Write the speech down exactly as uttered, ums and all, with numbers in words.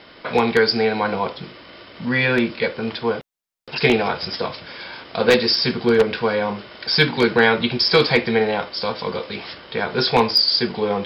one goes in the end of my knot, really get them to a skinny knots and stuff. Uh, they're just super glued onto a um, super glued round. You can still take them in and out and stuff. I've got the doubt. This one's super glued onto